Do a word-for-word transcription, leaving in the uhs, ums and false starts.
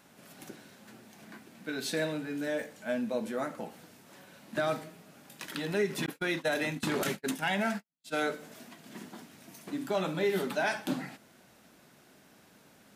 Bit of Sandland in there, and Bob's your uncle. Now, you need to feed that into a container, so you've got a metre of that.